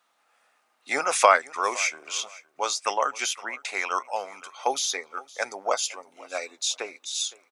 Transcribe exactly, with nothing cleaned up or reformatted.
Unified Grocers was the largest retailer-owned wholesaler in the western United States.